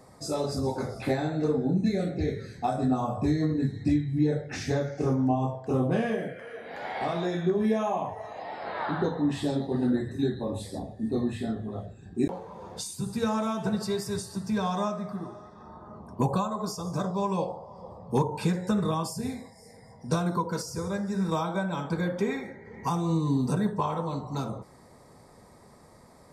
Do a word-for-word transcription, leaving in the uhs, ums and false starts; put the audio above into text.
ఒక కేంద్రం ఉంది అంటే అది నా దేవుని దివ్య క్షేత్రం మాత్రమే. హల్లెలూయా. ఇంకొక విషయాన్ని కూడా నేను తెలియపరుస్తాం. ఇంకో విషయాన్ని కూడా, స్తుతి ఆరాధన చేసే స్తుతి ఆరాధికుడు ఒకానొక సందర్భంలో ఓ కీర్తన రాసి దానికి ఒక శివరంజని రాగాన్ని అంటగట్టి అందరినీ పాడమంటున్నారు.